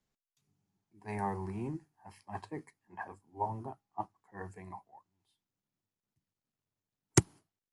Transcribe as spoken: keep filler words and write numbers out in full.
They are lean, athletic, and have long, up-curving horns.